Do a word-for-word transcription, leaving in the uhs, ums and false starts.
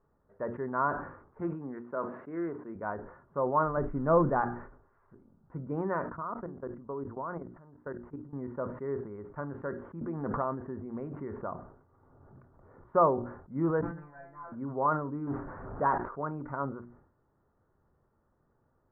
that you're not taking yourself seriously, guys. So I want to let you know that to gain that confidence that you've always wanted, it's time to start taking yourself seriously. It's time to start keeping the promises you made to yourself. So, you listening right now, you want to lose that twenty pounds of